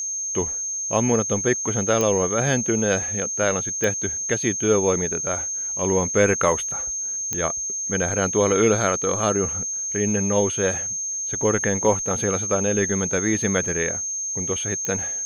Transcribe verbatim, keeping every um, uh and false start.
kasvatettu. Ammunat on pikkusen tällä alueella vähentyneet ja täällä on sitten tehty käsityövoimia tätä alueen perkausta. Ja me nähdään tuolla ylhäällä tuo harjun rinne nousee. Se korkein kohta on siellä sata neljäkymmentäviisi metriä. Kun tuossa sitten